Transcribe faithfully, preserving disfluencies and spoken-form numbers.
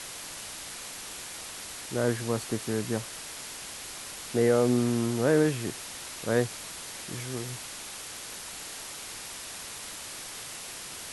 Là, je vois ce que tu veux dire. Mais, euh, ouais, ouais, je... Ouais. Je...